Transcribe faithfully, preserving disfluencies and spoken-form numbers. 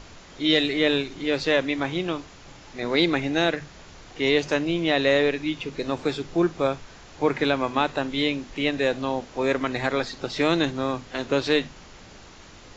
Y el, y el, y o sea, me imagino, me voy a imaginar que esta niña le debe haber dicho que no fue su culpa, porque la mamá también tiende a no poder manejar las situaciones, ¿no? Entonces